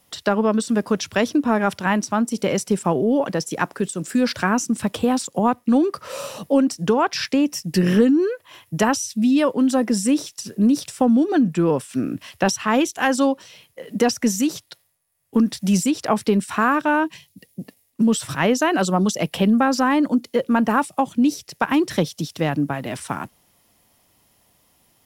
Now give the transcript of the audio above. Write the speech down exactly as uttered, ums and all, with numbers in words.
Darüber müssen wir kurz sprechen. Paragraph dreiundzwanzig der S t V O, das ist die Abkürzung für Straßenverkehrsordnung. Und dort steht drin, dass wir unser Gesicht nicht vermummen dürfen. Das heißt also, das Gesicht und die Sicht auf den Fahrer muss frei sein, also man muss erkennbar sein und man darf auch nicht beeinträchtigt werden bei der Fahrt.